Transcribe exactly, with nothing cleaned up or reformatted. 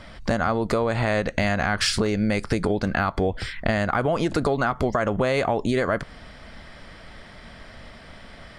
then I will go ahead and actually make the golden apple. And I won't eat the golden apple right away. I'll eat it right